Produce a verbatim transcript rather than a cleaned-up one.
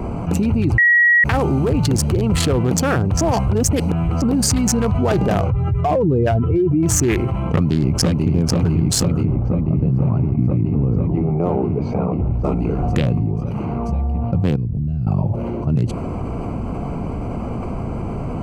T V's outrageous game show returns for this new season of Wipeout, only on A B C. From the executives of the Sunday, you know the sound of thunder. Deadwood, available now on H B O.